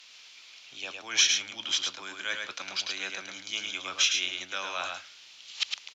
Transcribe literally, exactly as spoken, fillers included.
Я больше не буду с тобой играть, потому что я там ни деньги вообще не дала.